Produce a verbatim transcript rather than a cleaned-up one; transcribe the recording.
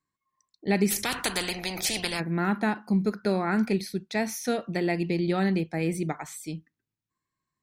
La disfatta dell'Invincibile Armata comportò anche il successo della ribellione dei Paesi Bassi.